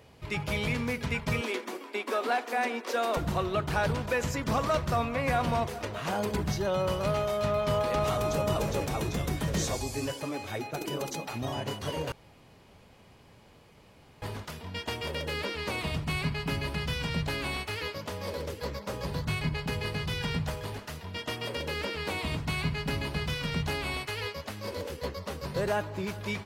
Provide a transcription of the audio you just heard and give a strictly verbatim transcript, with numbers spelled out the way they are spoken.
टिकिली मिटिकिली फुटी गला काईच भल ठारू बेसी भल तमे आम भाउज भाउज भाउज भाउज सबुदिन तमे भाई पाखे अछ आम आड़े थरे राती